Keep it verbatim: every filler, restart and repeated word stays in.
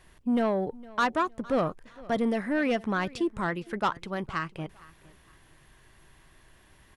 No, I brought the book, but in the hurry of my tea party forgot to unpack it.